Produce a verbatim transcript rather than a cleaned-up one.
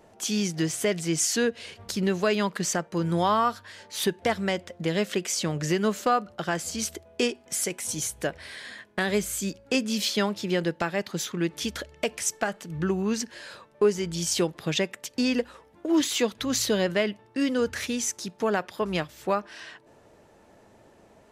de celles et ceux qui, ne voyant que sa peau noire, se permettent des réflexions xénophobes, racistes et sexistes. Un récit édifiant qui vient de paraître sous le titre Expat Blues aux éditions Project Hill, où surtout se révèle une autrice qui, pour la première fois,